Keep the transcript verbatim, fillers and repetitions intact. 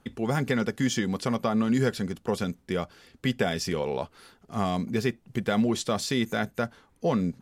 riippuu vähän keneltä kysyy, mutta sanotaan noin yhdeksänkymmentä prosenttia pitäisi olla. Ja sitten pitää muistaa siitä, että on